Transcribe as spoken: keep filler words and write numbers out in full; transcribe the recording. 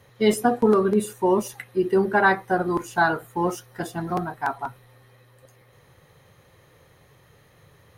És de color gris fosc i té un caràcter dorsal fosc que sembla una capa.